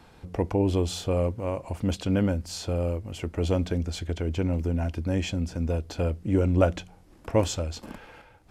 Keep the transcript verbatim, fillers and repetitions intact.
proposals uh, uh, of Mister Nimitz uh, was representing the Secretary General of the United Nations in that uh, U N-led process.